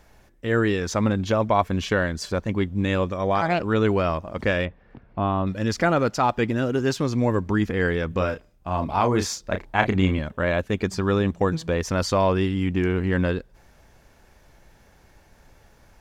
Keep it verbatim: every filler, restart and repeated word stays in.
areas. I'm going to jump off insurance because I think we nailed a lot right. really well. Okay. Um, and it's kind of a topic, and this one's more of a brief area, but um, I always like academia, right? I think it's a really important space, and I saw that you do here in the